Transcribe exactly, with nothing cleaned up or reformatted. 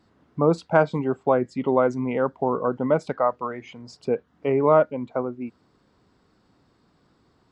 Most passenger flights utilizing the airport are domestic operations to Eilat and Tel Aviv.